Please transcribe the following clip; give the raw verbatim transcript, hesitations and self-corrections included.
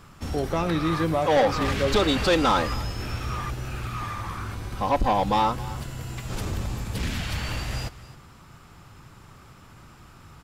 我刚刚已经先把它更新了。就你最奶，好好跑好吗？